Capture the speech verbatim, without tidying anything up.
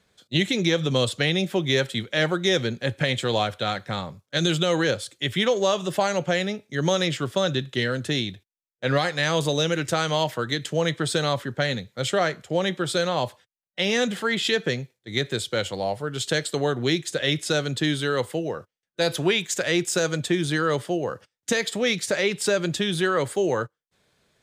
You can give the most meaningful gift you've ever given at paint your life dot com. And there's no risk. If you don't love the final painting, your money's refunded, guaranteed. And right now is a limited time offer. Get twenty percent off your painting. That's right, twenty percent off and free shipping. To get this special offer, just text the word weeks to eight seven two zero four. That's weeks to eight seven two zero four. Text weeks to eight seven two zero four.